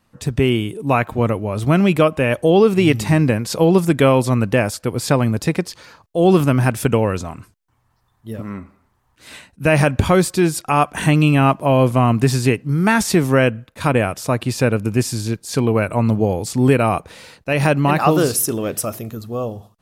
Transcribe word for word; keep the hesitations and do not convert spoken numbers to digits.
to be like what it was. When we got there, all of the mm. attendants, all of the girls on the desk that were selling the tickets, all of them had fedoras on. Yeah. Mm. They had posters up, hanging up of um, This Is It. Massive red cutouts, like you said, of the This Is It silhouette on the walls, lit up. They had Michael's... And other silhouettes, I think, as well.